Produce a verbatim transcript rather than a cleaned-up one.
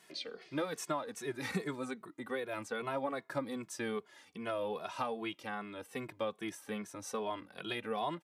answer. No, it's not. It's it. It was a great answer, and I want to come into you know how we can think about these things and so on later on.